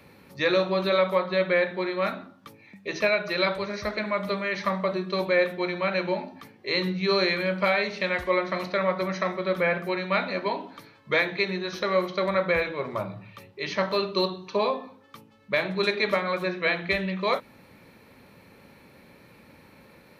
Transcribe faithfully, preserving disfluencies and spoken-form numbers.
জেলা উপজেলা পর্যায়ে ব্যয়ের পরিমাণ, এছাড়া জেলা প্রশাসকের মাধ্যমে সম্পাদিত ব্যয়ের পরিমাণ এবং এনজিও, এমএফআই, সেনা কল্যাণ সংস্থার মাধ্যমে সম্পাদিত ব্যয়ের পরিমাণ এবং ব্যাংকের নিজস্ব ব্যবস্থাপনা ব্যয়ের পরিমাণ। এই সকল তথ্য ব্যাংকগুলিকে বাংলাদেশ ব্যাংকের নিকট